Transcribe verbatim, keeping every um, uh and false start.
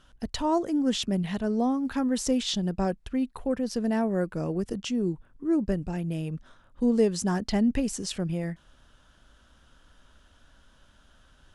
A tall Englishman had a long conversation about three-quarters of an hour ago with a Jew, Reuben by name, who lives not ten paces from here.